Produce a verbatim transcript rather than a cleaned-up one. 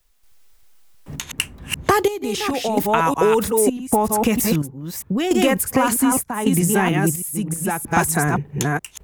Tade dey show off our old teapot kettles wey get classy style design and zigzag pattern.